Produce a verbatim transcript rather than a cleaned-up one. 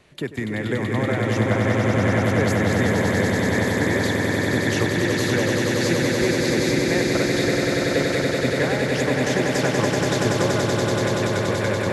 Και την Ελεονόρα Ζουγανέλη, αυτές τις δύο ευκαιρίες, με τις οποίες συνηθίζει, συνέπραξε εκρηκτικά στο Μουσείο της Ακρόπολης. Και τώρα